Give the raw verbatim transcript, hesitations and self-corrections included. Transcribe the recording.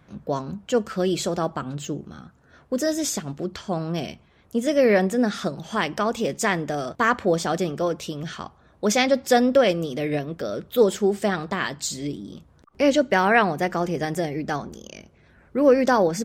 光就可以受到帮助吗？我真的是想不通欸。你这个人真的很坏，高铁站的八婆小姐，你给我听好，我现在就针对你的人格做出非常大的质疑，而且就不要让我在高铁站真的遇到你欸。如果遇到我是